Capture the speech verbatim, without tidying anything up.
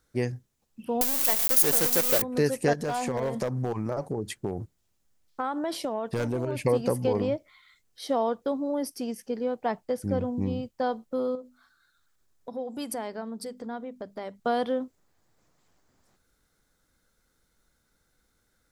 ये वो मैं प्रैक्टिस इससे अच्छा करूंगी, वो मुझे प्रैक्टिस किया जब पता है। श्योर तब बोलना कोच को। हाँ मैं श्योर तो जब हूँ लेवल उस श्योर चीज तब के बोल। लिए, श्योर तो हूँ इस चीज के लिए, और प्रैक्टिस हम्म हम्म। करूंगी तब हो भी जाएगा, मुझे इतना भी पता है। पर